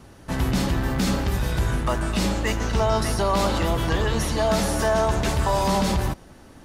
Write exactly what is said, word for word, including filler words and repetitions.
But keep it close or you'll lose yourself before